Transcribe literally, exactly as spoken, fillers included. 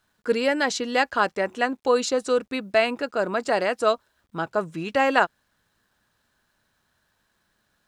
सक्रीय नाशिल्ल्या खात्यांतल्यान पयशे चोरपी बँक कर्मचाऱ्याचो म्हाका वीट आयला.